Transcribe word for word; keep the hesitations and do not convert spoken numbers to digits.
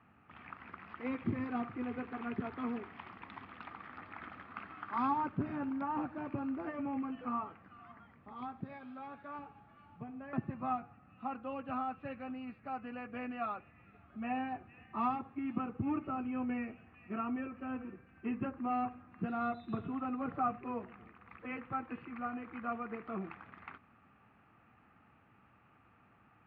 एक शेर आपकी नजर करना चाहता हूं। हाथ है अल्लाह का बंदा है मोमन का हाथ, हाथ है अल्लाह का बंदा है सिफात, हर दो जहां से गनी इसका दिले बेनियाज। मैं आपकी भरपूर तालियों में ग्रामीण कद्र इज्जतमाब जनाब मसूद अनवर साहब को स्टेज पर तशरीफ लाने की दावत देता हूं।